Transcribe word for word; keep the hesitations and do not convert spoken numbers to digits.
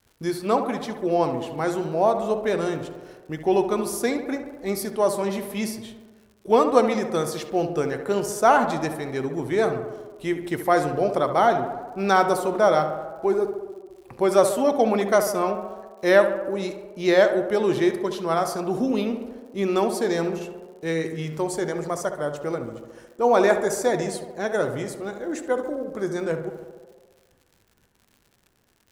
Nisso não critico homens, mas o modus operandi, me colocando sempre em situações difíceis. Quando a militância espontânea cansar de defender o governo, que, que faz um bom trabalho, nada sobrará, pois a, pois a sua comunicação é o, e é o pelo jeito continuará sendo ruim e não seremos, é, e então seremos massacrados pela mídia. Então o alerta é seríssimo, é gravíssimo, né? Eu espero que o presidente da República